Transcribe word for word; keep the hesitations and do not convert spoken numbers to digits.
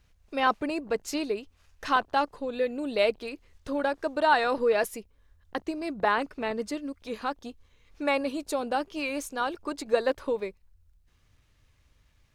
ਮੈਂ ਆਪਣੀ ਬੱਚੀ ਲਈ ਖਾਤਾ ਖੋਲ੍ਹਣ ਨੂੰ ਲੈ ਕੇ ਥੋੜ੍ਹਾ ਘਬਰਾਇਆ ਹੋਇਆ ਸੀ ਅਤੇ ਮੈਂ ਬੈਂਕ ਮੈਨੇਜਰ ਨੂੰ ਕਿਹਾ ਕੀ ਮੈਂ ਨਹੀਂ ਚਾਹੁੰਦਾ ਕੀ ਇਸ ਨਾਲ ਕੁੱਝ ਗਲਤ ਹੋਵੇ।